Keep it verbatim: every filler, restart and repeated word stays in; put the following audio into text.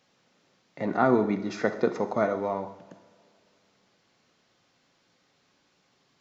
and I will be distracted for quite a while.